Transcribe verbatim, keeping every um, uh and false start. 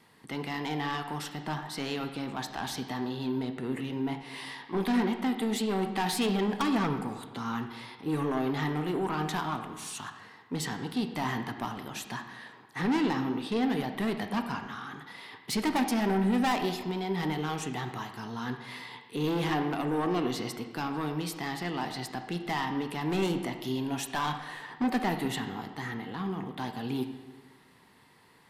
mitenkään enää kosketa. Se ei oikein vastaa sitä, mihin me pyrimme. Mutta hänet täytyy sijoittaa siihen ajankohtaan, jolloin hän oli uransa alussa. Me saamme kiittää häntä paljosta. Hänellä on hienoja töitä takanaan. Sitä paitsi hän on hyvä ihminen, hänellä on sydän paikallaan. Ei hän luonnollisestikaan voi mistään sellaisesta pitää, mikä meitä kiinnostaa, mutta täytyy sanoa, että hänellä on ollut aika liikkuu.